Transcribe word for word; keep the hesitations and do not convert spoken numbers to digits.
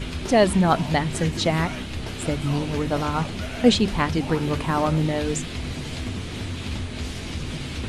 "Does not matter, Jack," said Mina with a laugh, as she patted Brindle Cow on the nose.